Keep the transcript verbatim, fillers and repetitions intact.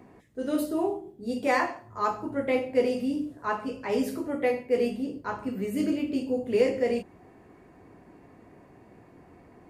तो दोस्तों ये कैप आपको प्रोटेक्ट करेगी, आपकी आईज को प्रोटेक्ट करेगी, आपकी विजिबिलिटी को क्लियर करेगी।